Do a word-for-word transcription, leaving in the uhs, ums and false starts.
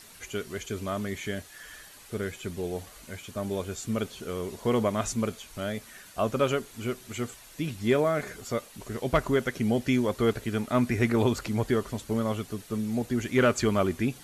ešte, ešte známejšie, ktoré ešte bolo, ešte tam bola, že smrť, choroba na smrť, hej. Ale teda, že, že, že v tých dielách sa akože opakuje taký motív, a to je taký ten anti-hegelovský motív, ako som spomínal, že to ten motív, že iracionality.